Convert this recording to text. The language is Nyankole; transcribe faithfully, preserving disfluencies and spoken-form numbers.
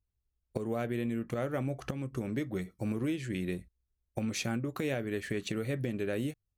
orwabaire nirutwariramu okuta omutumbi gwe omu rwijwire, omu shanduuko eyabaire eshwekirweho ebendera ye